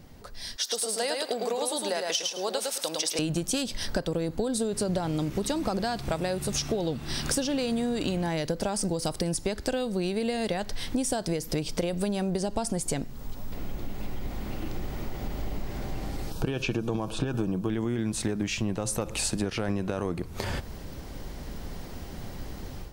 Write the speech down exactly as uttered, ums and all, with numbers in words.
что создает угрозу для пешеходов, в том числе и детей, которые пользуются данным путем, когда отправляются в школу. К сожалению, и на этот раз госавтоинспекторы выявили ряд несоответствий требованиям безопасности. При очередном обследовании были выявлены следующие недостатки содержания дороги.